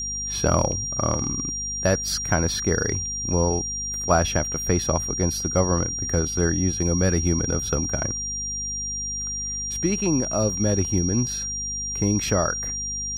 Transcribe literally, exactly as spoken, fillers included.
So um, that's kind of scary. Will Flash have to face off against the government because they're using a metahuman of some kind? Speaking of metahumans, King Shark.